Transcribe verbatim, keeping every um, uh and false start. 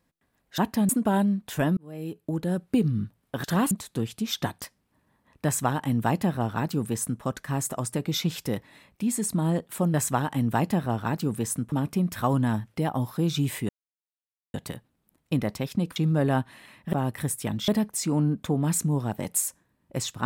Straßenbahn, Tramway oder B I M, Straßen durch die Stadt. Das war ein weiterer Radiowissen-Podcast aus der Geschichte. Dieses Mal von Das war ein weiterer Radiowissen Martin Trauner, der auch Regie führte. In der Technik Jim Möller, war Christian Redaktion Thomas Morawetz. Es sprach